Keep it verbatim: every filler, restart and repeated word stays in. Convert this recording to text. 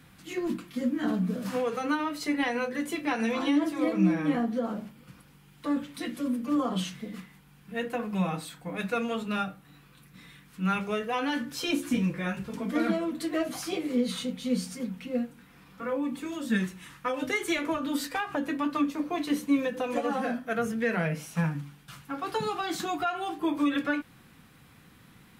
Юбки надо. Вот, она вообще, глянь, она для тебя, она миниатюрная. Она для меня, да. Так что это в глажку. Это в глажку. Это можно на глаз... Она чистенькая. Только да про... у тебя все вещи чистенькие. Проутюжить. А вот эти я кладу в шкаф, а ты потом что хочешь с ними там да. разбирайся. А потом на большую коробку или пакет.